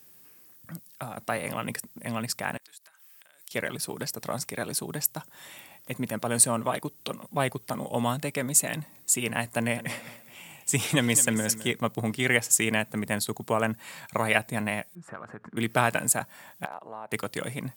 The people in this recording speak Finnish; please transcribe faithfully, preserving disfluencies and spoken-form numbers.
ää, tai englanniksi, englanniksi käännetystä kirjallisuudesta, transkirjallisuudesta, että miten paljon se on vaikuttanut, vaikuttanut omaan tekemiseen siinä, että ne, siinä missä myös mä puhun kirjassa siinä, että miten sukupuolen rajat ja ne sellaiset ylipäätänsä ää, laatikot, joihin